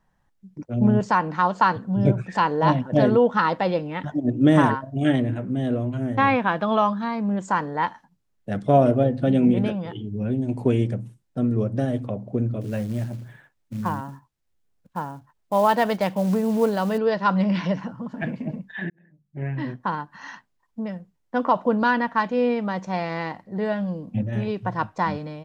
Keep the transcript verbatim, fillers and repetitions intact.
มือเออสั่นเท้าสั่นมือสั่นแล้วใช่ใช่เจอลูกหายไปอย่างเงี้ยใช่แม่ค่ะร้องไห้นะครับแม่ร้องไห้ใช่เลยค่ะต้องร้องไห้มือสั่นแล้วแต่พ่อก็เขายังอยู่มีสติไม่นิ่งอ่ะอยู่แล้วยังคุยกับตำรวจได้ขอบคุณขอบอะไรเงี้ยครับอืม ค่ะค่ะเพราะว่าถ้าเป็นใจคงวิ่งวุ่นแล้วไม่รู้จะทำยังไงแล้ว อืมค่ะเนี่ยต้องขอบคุณมากนะคะที่มาแชร์เรื่องได้ที่ประทับใจใน